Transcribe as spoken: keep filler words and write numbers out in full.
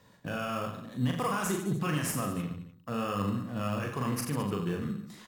neprochází úplně snadným ekonomickým obdobím